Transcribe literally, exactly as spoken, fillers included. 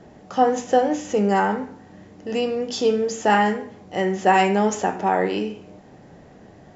Constance Singam Lim Kim San and Zainal Sapari